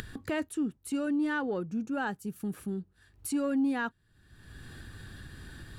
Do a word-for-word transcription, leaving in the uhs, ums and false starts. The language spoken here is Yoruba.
Kẹ́tù tí ó ní àwọ̀ dúdú àti funfun tí ó ní apá